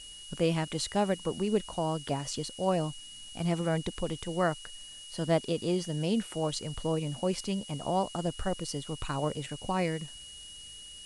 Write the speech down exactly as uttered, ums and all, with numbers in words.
They have discovered what we would call gaseous oil and have learned to put it to work, so that it is the main force employed in hoisting and all other purposes where power is required.